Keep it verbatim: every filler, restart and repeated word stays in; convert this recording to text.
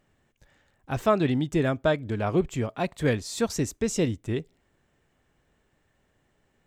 Afin de limiter l'impact de la rupture actuelle sur ces spécialités,